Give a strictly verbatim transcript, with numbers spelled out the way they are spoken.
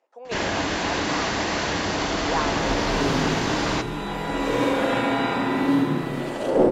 พรุ่งนี้ยาว